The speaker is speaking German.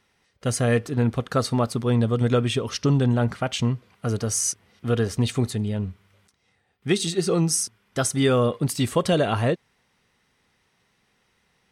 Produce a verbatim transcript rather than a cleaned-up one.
das halt in ein Podcast-Format zu bringen, da würden wir, glaube ich, auch stundenlang quatschen. Also das würde jetzt nicht funktionieren. Wichtig ist uns, dass wir uns die Vorteile erhalten.